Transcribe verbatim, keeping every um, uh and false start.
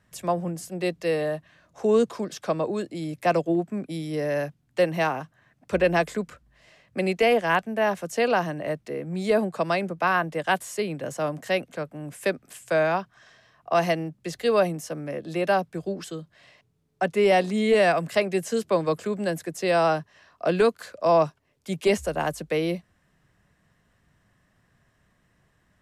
som om hun sådan lidt øh, hovedkuls kommer ud i garderoben i, øh, den her, på den her klub. Men i dag i retten, der fortæller han, at øh, Mia, hun kommer ind på baren, det er ret sent, altså omkring klokken fem fyrre, og han beskriver hende som øh, lettere beruset. Og det er lige øh, omkring det tidspunkt, hvor klubben den skal til at, at lukke, og de gæster, der er tilbage.